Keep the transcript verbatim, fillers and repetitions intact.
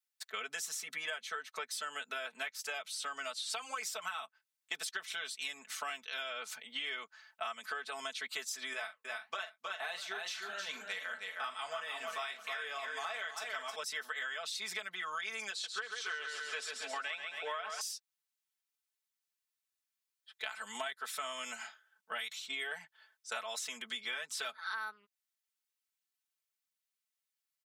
Go to this is c p dot church, click sermon, the next steps, sermon notes, some way, somehow, get the scriptures in front of you. Um, encourage elementary kids to do that. that. But but as you're as turning you're there, there um, I want to invite, invite Ariel, Ariel Meyer to come up. Let's hear for Ariel. She's going to be reading the scriptures this, this morning for us. She's got her microphone right here. Does that all seem to be good? So. Um.